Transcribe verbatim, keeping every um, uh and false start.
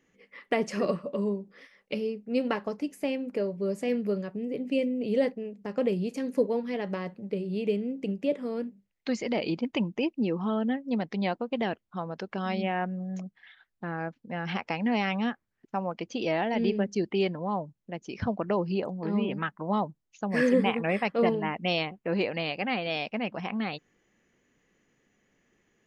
Tài trợ, ừ. Ê, nhưng bà có thích xem kiểu vừa xem vừa ngắm diễn viên, ý là bà có để ý trang phục không hay là bà để ý đến tình tiết hơn? Tôi sẽ để ý đến tình tiết nhiều hơn á, nhưng mà tôi nhớ có cái đợt hồi mà tôi coi Ừ. um, à, à, Hạ cánh nơi Anh á, xong rồi cái chị ấy đó là đi qua Ừ. Triều Tiên đúng không, là chị không có đồ hiệu không có gì để Oh. mặc đúng không, xong rồi trên mạng nó mới vạch trần Ừ. là nè đồ hiệu nè, cái này nè, cái này của hãng này.